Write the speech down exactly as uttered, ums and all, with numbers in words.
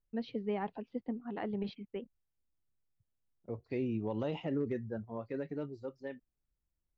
ماشيه ازاي، عارفه السيستم على الاقل ماشي ازاي. اوكي والله حلو جدا. هو كده كده بالظبط زي